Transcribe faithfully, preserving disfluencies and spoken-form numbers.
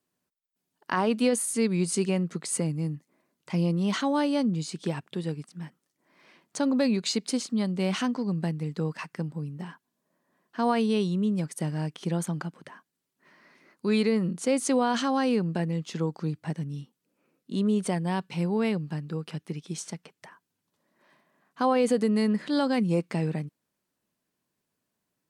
아이디어스 뮤직 앤 북스에는 당연히 하와이안 뮤직이 압도적이지만 천구백육십, 칠십 년대 한국 음반들도 가끔 보인다. 하와이의 이민 역사가 길어서인가 보다. 우일은 재즈와 하와이 음반을 주로 구입하더니 이미자나 배호의 음반도 곁들이기 시작했다. 하와이에서 듣는 흘러간 옛 가요란